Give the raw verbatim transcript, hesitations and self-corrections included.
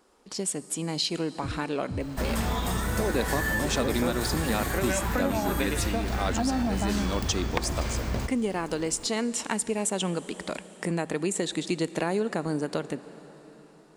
Ce să țină șirul paharilor de bere? Nu, de fapt, nu și-a dorit mereu să fie artist de-al vieții, a ajuns să creeze din orice ipostază. Când era adolescent, aspira să ajungă pictor. Când a trebuit să-și câștige traiul ca vânzător de